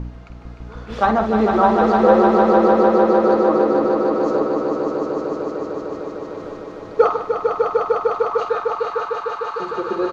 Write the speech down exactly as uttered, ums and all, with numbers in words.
Keiner will mir glauben, dass ich